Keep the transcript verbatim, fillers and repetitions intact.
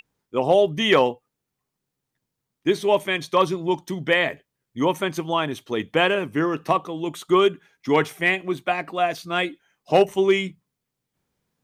the whole deal, this offense doesn't look too bad. The offensive line has played better. Vera Tucker looks good. George Fant was back last night. Hopefully,